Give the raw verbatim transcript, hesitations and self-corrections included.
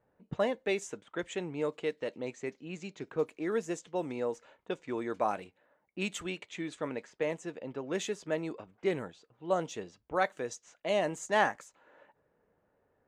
Plant-based subscription meal kit that makes it easy to cook irresistible meals to fuel your body. Each week, choose from an expansive and delicious menu of dinners, lunches, breakfasts, and snacks.